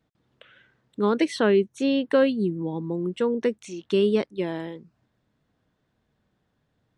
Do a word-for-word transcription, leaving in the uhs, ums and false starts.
我的睡姿居然和夢中的自己一樣